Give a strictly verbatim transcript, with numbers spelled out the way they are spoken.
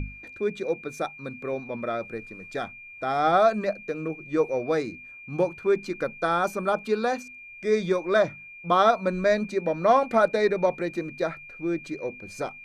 ធ្វើជាឧបសគ្គមិនព្រមបម្រើព្រះជាម្ចាស់តើអ្នកទាំងនោះយកអ្វីមកធ្វើជាកត្តាសម្រាប់ជាលេសគេយកលេសបើមិនមែនជាបំណងផាតីរបស់ព្រះជាម្ចាស់ធ្វើជាឧបសគ្គ